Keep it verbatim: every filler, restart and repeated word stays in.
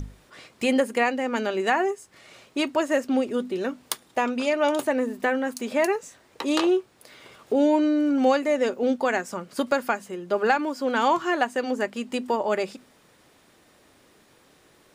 tiendas grandes de manualidades. Y pues es muy útil, ¿no? También vamos a necesitar unas tijeras y un molde de un corazón. Súper fácil. Doblamos una hoja, la hacemos aquí tipo orejita.